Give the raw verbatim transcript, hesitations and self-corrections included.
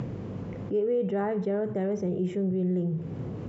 Gateway Drive Gerald Terrace and Yishun Green Link